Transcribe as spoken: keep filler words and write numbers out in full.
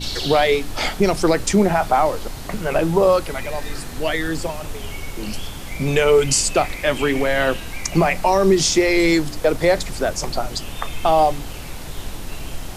right, you know, for like two and a half hours. And then I look and I got all these wires on me, nodes stuck everywhere. My arm is shaved. Got to pay extra for that sometimes. Um,